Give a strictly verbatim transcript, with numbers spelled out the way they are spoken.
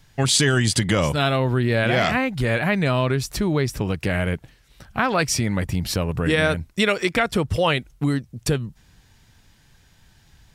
more series to go. It's not over yet. Yeah. I, I get it. I know. There's two ways to look at it. I like seeing my team celebrate. Yeah, man. You know, it got to a point where to